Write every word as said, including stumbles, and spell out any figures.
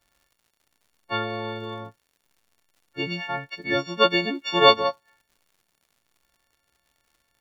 Benim yazıda benim burada.